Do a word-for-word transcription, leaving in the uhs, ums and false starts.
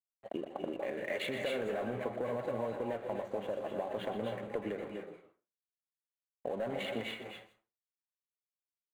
ال عشرين سنة اللي بيلعبون في الكورة مثلا هو يكون لعب خمستاشر أربعتاشر منهم في التوب ليفل. هو ده مش مش